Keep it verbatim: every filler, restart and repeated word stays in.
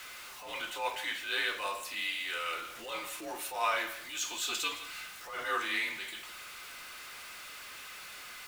I wanted to talk to you today about the uh, one four five musical system, primarily aimed at